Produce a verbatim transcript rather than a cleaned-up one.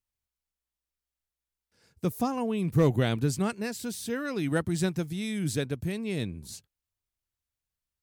The following program does not necessarily represent the views and opinions